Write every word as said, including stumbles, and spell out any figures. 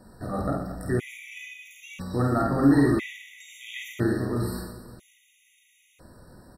తర్వాత not only